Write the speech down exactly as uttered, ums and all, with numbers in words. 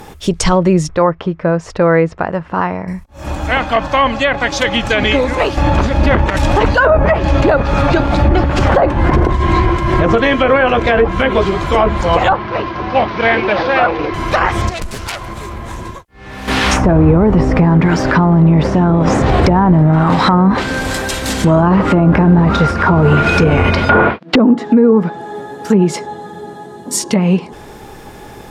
He'd tell these dorky ghost stories by the fire. Elkaptam, gyertek segíteni! Gyertek! Ez az ember olyan akár egy megadott karccal! Fogd rendesen! So you're the scoundrels calling yourselves Dynamo, huh? Well, I think I might just call you dead. Don't move. Please. Stay.